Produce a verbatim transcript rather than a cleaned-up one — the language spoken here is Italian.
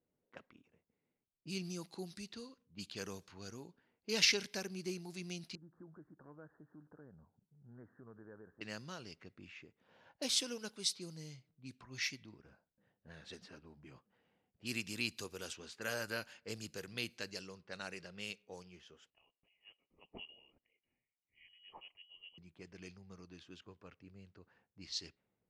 capire. Il mio compito, dichiarò Poirot, è accertarmi dei movimenti di chiunque si trovasse sul treno. Nessuno deve aversene a male, capisce? È solo una questione di procedura. Ah, senza dubbio. Tiri diritto per la sua strada e mi permetta di allontanare da me ogni sospetto. Di chiederle il numero del suo scompartimento, disse